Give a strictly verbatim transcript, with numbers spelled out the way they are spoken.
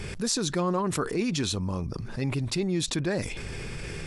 This has gone on for ages among them and continues today.